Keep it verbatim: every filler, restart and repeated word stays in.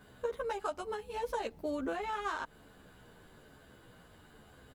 แล้วทำไมเขาต้องมาเหี้ยใส่กูด้วยอ่ะ